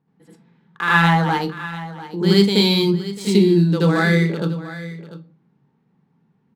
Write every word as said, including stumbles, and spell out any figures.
I like I like listen to the word of